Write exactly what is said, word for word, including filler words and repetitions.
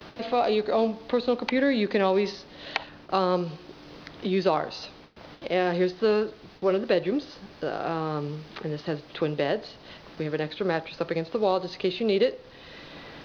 your own personal computer, you can always um, use ours. Uh, here's the one of the bedrooms, um, and this has twin beds. We have an extra mattress up against the wall just in case you need it.